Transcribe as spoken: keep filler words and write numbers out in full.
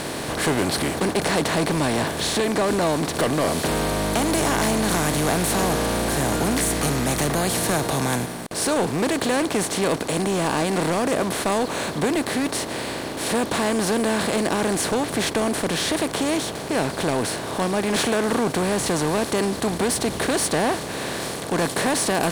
Gewinski. Und ich heiße Heike Meier. Schönen guten Abend. Guten Abend. N D R eins Radio M V. Für uns in Mecklenburg-Vorpommern. So, mit der Kleinkist hier ob N D R eins Radio M V. Bünneküt für Palmsonntag in Ahrenshof. Wir stehen vor der Schiffekirche. Ja, Klaus, hol mal den Schlüssel rut. Du hörst ja sowas, denn du bist die Küster. Oder Köster,